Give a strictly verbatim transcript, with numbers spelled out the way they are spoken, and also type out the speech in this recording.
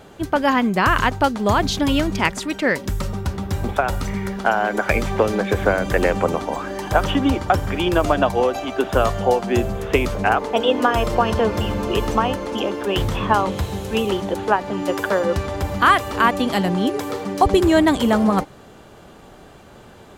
yung paghahanda at pag-lodge ng iyong tax return. In fact, uh, naka-install na siya sa telepono ko. Actually, agree naman ako dito sa COVID Safe app. And in my point of view, it might be a great help really to flatten the curve. At ating alamin, opinyon ng ilang mga